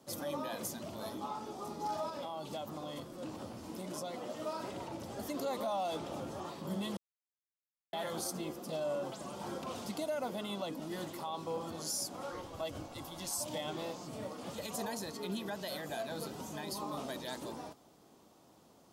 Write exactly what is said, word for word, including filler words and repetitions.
Framed at simply. Oh, definitely. Things like, I think like uh, Greninja Shadow Sneak to to get out of any like weird combos. Like if you just spam it. Yeah, it's a nice edge, and he read the air dot. That was a nice move by Jackal.